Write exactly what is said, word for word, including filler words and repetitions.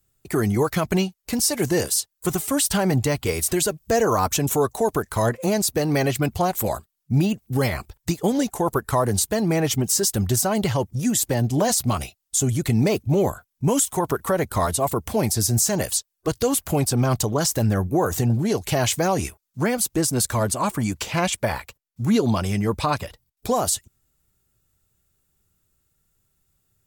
In your company, consider this. For the first time in decades, there's a better option for a corporate card and spend management platform. Meet Ramp, the only corporate card and spend management system designed to help you spend less money so you can make more. Most corporate credit cards offer points as incentives, but those points amount to less than their worth in real cash value. Ramp's business cards offer you cash back, real money in your pocket. Plus,